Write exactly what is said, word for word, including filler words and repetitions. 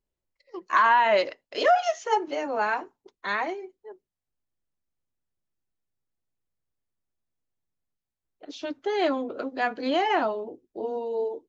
Ai, eu ia saber lá. Ai, eu chutei o, o Gabriel, o